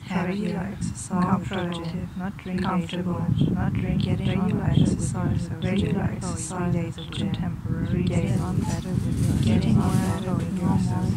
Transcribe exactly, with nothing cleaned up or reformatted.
regular exercise, not drink comfortable, not drink regular exercise, regular exercise days of gym, temporary days on better with getting on better with yourself.